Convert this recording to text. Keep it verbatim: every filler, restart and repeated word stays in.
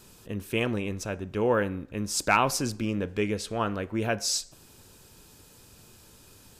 and family inside the door, and, and spouses being the biggest one. Like we had,